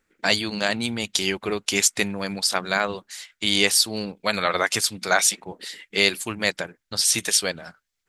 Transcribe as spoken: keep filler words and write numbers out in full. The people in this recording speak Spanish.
Hay un anime que yo creo que este no hemos hablado y es un, bueno, la verdad que es un clásico, el Full Metal. No sé si te suena.